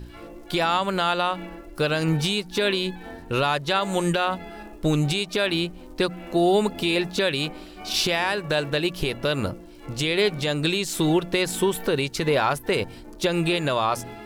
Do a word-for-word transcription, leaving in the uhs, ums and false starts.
क्याम नाला, करंजी झड़ी, राजा मुंडा, पुंजी झड़ी ते कोम केल झड़ी शैल दलदली खेतर न जेह्ड़े जंगली सूर ते सुस्त रिच्छ दे आस्तै चंगे नवास